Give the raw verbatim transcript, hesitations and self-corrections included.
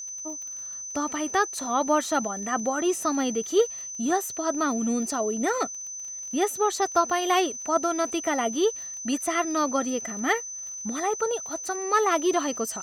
तपाईँ त छ वर्षभन्दा बढी समयदेखि यस पदमा हुनुहुन्छ होइन? यस वर्ष तपाईँलाई पदोन्नतिका लागि विचार नगरिएकामा मलाई पनि अचम्म लागिरहेको छ।